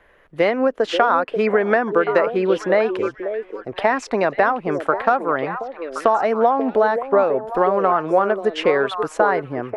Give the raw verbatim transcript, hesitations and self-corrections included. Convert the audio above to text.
Then with a shock he remembered that he was naked, and casting about him for covering, saw a long black robe thrown on one of the chairs beside him.